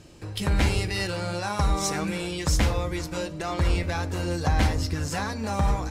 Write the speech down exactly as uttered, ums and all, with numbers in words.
Can leave it alone. Tell me your stories, but don't leave out the lies, 'cause I know